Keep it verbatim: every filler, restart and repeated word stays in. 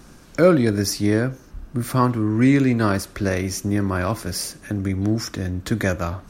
Earlier this year, we found a really nice place near my office and we moved in together.